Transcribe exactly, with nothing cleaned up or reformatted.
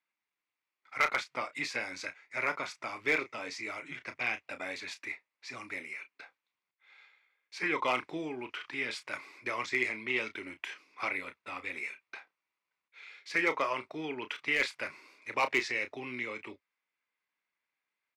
Rakastaa isäänsä ja rakastaa vertaisiaan yhtä päättäväisesti, se on veljeyttä. Se, joka on kuullut tiestä ja on siihen mieltynyt, harjoittaa veljeyttä. Se, joka on kuullut tiestä ja vapisee kunnioitu